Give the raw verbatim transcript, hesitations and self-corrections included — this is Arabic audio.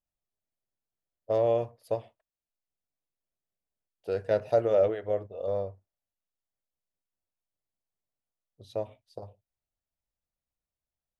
اه صح. كانت حلوة قوي برضه اه. صح صح.